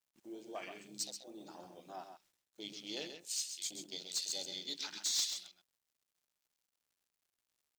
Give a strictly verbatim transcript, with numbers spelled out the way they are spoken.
유효 사건이 나오거나 그 이후에 예수님께서 제자들에게 가르치시거나